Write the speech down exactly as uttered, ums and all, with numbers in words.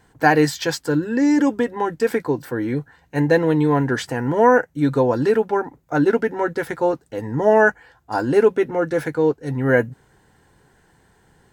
that is just a little bit more difficult for you. And then when you understand more, you go a little more, a little bit more difficult and more, a little bit more difficult, and you're at